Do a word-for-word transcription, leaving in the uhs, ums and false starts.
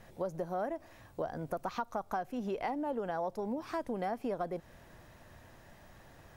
وازدهار، وأن تتحقق فيه آمالنا وطموحاتنا في غد.